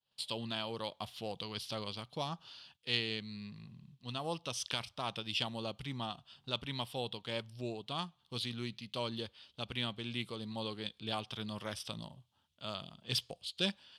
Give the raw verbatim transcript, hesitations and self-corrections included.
costa un euro a foto questa cosa qua, e um, una volta scartata diciamo la prima, la prima foto che è vuota, così lui ti toglie la prima pellicola in modo che le altre non restano uh, esposte,